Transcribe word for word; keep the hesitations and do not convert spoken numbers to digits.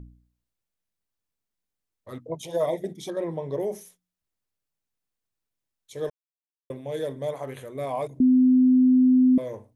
البلد شجر، عارف انت شجر المنجروف؟ شجر الميه المالحه بيخليها عذبه.